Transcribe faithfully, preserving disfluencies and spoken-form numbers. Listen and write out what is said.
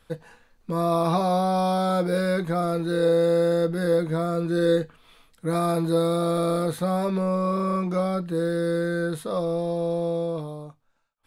Maha Bekhanze Bekhanze Ranza Samangate Sa